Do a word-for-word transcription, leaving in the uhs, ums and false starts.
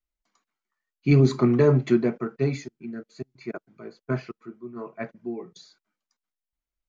He was condemned to deportation "in absentia" by a special tribunal at Bourges.